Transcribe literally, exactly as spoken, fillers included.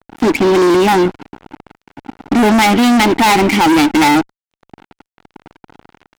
สืบเพียงนี้ยังรู้ไหมเรื่องนั้นกลายเป็นข่าวใหญ่ไปแล้ว